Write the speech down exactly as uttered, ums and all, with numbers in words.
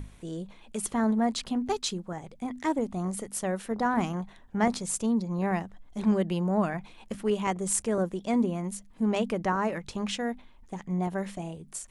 is found much Campeche wood and other things that serve for dyeing, much esteemed in Europe, and would be more if we had the skill of the Indians, who make a dye or tincture that never fades.